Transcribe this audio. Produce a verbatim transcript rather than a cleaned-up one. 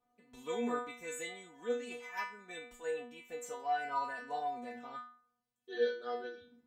bloomer, because then you really haven't been playing defensive line all that long then, huh? Yeah, not really.